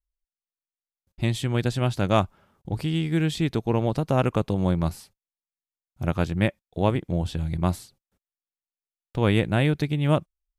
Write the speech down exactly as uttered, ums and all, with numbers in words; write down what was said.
編集もいたしましたが、お聞き苦しいところも多々あるかと思います。あらかじめお詫び申し上げます。とはいえ、内容的には